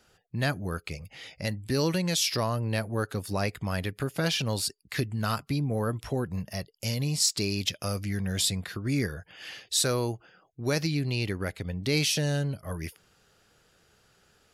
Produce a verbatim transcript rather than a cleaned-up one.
networking, and building a strong network of like-minded professionals could not be more important at any stage of your nursing career. So whether you need a recommendation, a referral,